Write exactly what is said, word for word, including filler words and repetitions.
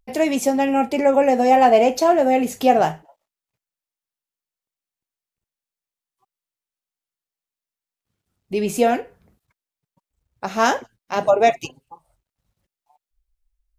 Metro División del Norte y luego le doy a la derecha o le doy a la izquierda. División. Ajá. Ah, por vértigo.